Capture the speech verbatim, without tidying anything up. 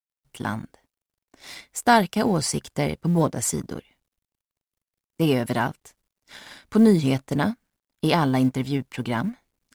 land. Starka åsikter på båda sidor. Det är överallt. På nyheterna, i alla intervjuprogram,